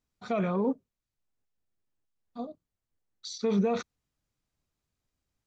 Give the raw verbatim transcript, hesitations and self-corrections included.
دخل اهو. آه، الصيف دخل.